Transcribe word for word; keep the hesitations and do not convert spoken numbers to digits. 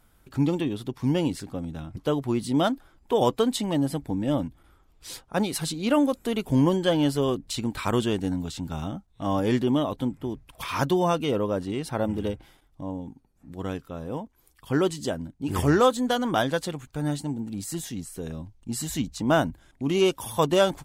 긍정적 요소도 분명히 있을 겁니다. 있다고 보이지만 또 어떤 측면에서 보면 아니 사실 이런 것들이 공론장에서 지금 다뤄져야 되는 것인가? 어, 예를 들면 어떤 또 과도하게 여러 가지 사람들의 어, 뭐랄까요? 걸러지지 않는. 이 네. 걸러진다는 말 자체를 불편해하시는 분들이 있을 수 있어요. 있을 수 있지만 우리의 거대한